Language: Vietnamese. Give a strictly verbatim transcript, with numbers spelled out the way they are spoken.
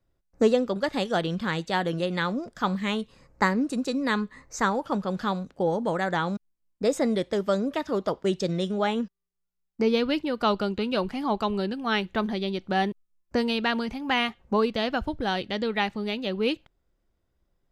Người dân cũng có thể gọi điện thoại cho đường dây nóng không hai tám chín chín năm sáu không không không của Bộ Lao động để xin được tư vấn các thủ tục quy trình liên quan. Để giải quyết nhu cầu cần tuyển dụng khán hộ công người nước ngoài trong thời gian dịch bệnh, từ ngày ba mươi tháng ba, Bộ Y tế và Phúc lợi đã đưa ra phương án giải quyết.